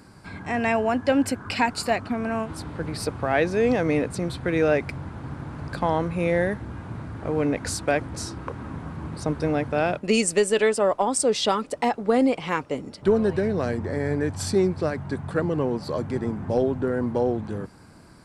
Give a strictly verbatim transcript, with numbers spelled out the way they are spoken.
And I want them to catch that criminal. It's pretty surprising. I mean, it seems pretty like calm here. I wouldn't expect something like that. These visitors are also shocked at when it happened. During the daylight, and it seems like the criminals are getting bolder and bolder.